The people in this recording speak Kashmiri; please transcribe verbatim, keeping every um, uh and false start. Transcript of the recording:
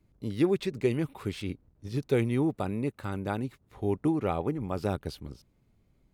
یہ وٕچھتھ گٔیہ مےٚ خوشی ز تۄہہ نیوٗوٕ پنٛنہ خانٛدانٕکۍ فوٹو راوٕنۍ مزاقس منٛز۔